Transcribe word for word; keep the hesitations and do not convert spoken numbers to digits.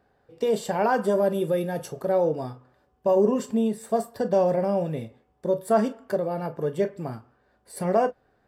તે શાળા જવાની વયના છોકરાઓમાં પૌરુષની સ્વસ્થ ધારણાઓને પ્રોત્સાહિત કરવાના પ્રોજેક્ટમાં સડક